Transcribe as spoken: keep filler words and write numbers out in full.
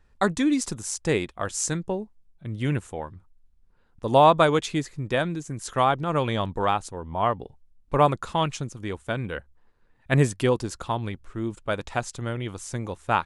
Our duties to the state are simple and uniform. The law by which he is condemned is inscribed not only on brass or marble, but on the conscience of the offender, and his guilt is calmly proved by the testimony of a single fact.